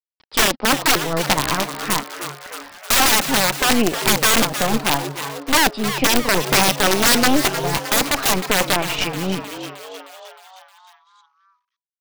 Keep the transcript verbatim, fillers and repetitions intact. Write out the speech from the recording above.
就不会有的凹憾。阿拉特呼吁奥巴马总统立即宣布在北约领导的阿富汗作战使命。